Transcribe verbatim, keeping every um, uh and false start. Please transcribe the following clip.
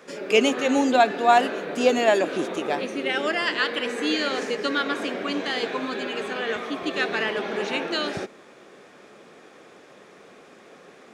que en este mundo actual tiene la logística. Es decir, ahora ha crecido, se toma más en cuenta de cómo tiene que ser la logística para los proyectos.